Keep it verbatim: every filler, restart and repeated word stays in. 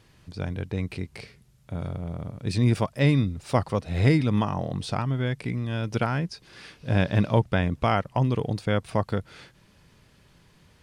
zijn er denk ik... Uh, is in ieder geval één vak wat helemaal om samenwerking uh, draait. Uh, en ook bij een paar andere ontwerpvakken